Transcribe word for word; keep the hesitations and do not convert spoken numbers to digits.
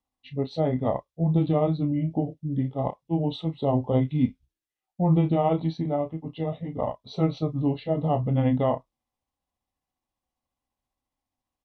बरसाएगा और दजाल जमीन को हुक्म देगा तो वो सब्जा उगाएगी और दजाल जिस इलाके को चाहेगा सरसब्ज़ व शादाब बनाएगा।